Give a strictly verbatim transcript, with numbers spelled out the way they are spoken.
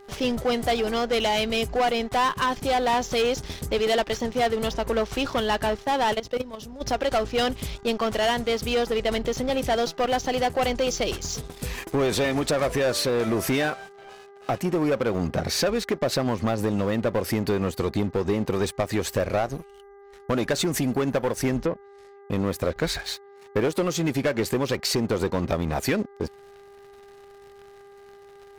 cincuenta y uno de la eme cuarenta hacia las seis debido a la presencia de un obstáculo fijo en la calzada. Les pedimos mucha precaución y encontrarán desvíos debidamente señalizados por la salida cuarenta y seis. Pues eh, muchas gracias, eh, Lucía. A ti te voy a preguntar, ¿sabes que pasamos más del noventa por ciento de nuestro tiempo dentro de espacios cerrados? Bueno, y casi un cincuenta por ciento en nuestras casas. Pero esto no significa que estemos exentos de contaminación.